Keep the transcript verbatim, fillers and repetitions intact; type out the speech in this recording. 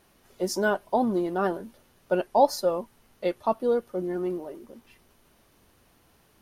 is not only an island, but also a popular programming language.